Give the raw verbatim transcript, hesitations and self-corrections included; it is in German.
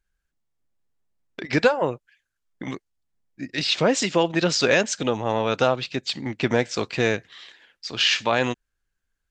Genau. Ich weiß nicht, warum die das so ernst genommen haben, aber da habe ich ge gemerkt, so, okay, so Schwein